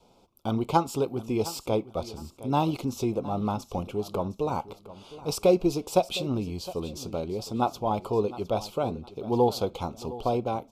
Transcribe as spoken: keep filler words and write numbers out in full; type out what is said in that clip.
And we cancel it with the escape button. Now you can see that my mouse pointer has gone black. Escape is exceptionally useful in Sibelius, and that's why I call it your best friend. It will also cancel playback,